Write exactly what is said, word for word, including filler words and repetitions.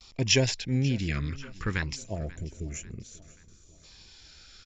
A just medium prevents all conclusions.